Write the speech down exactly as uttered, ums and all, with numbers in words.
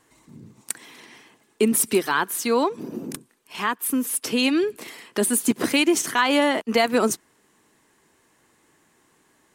Inspiratio, Herzensthemen. Das ist die Predigtreihe, in der wir uns